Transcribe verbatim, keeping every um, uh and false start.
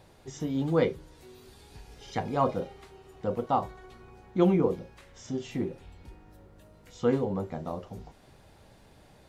是因为想要的得不到，拥有的失去了，所以我们感到痛苦。